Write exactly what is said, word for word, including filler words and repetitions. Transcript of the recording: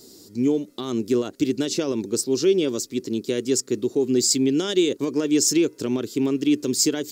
Днем ангела. Перед началом богослужения воспитанники Одесской духовной семинарии во главе с ректором архимандритом Серафимом